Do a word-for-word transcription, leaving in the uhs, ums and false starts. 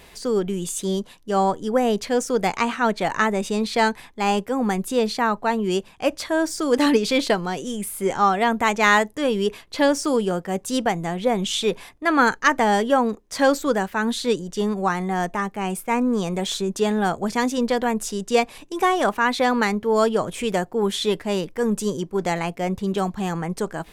速旅行，有一位车速的爱好者阿德先生来跟我们介绍关于诶车速到底是什么意思哦，让大家对于车速有个基本的认识。那么阿德用车速的方式已经玩了大概三年的时间了，我相信这段期间应该有发生蛮多有趣的故事，可以更进一步的来跟听众朋友们做个